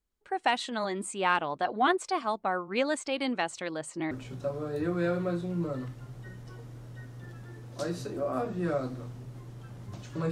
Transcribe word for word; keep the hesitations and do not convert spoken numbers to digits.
Profissional in Seattle that wants to help our real estate investor listener. Tava eu, ela e mais um mano. Olha isso aí, ó, viado.